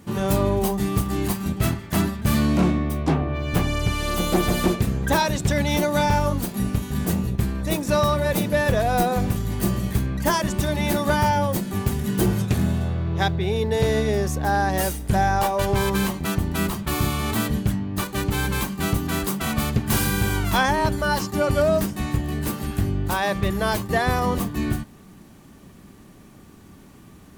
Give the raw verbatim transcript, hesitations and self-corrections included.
No. Tide is turning around. Things already better. Tide is turning around. Happiness I have found. I have my struggles. I have been knocked down.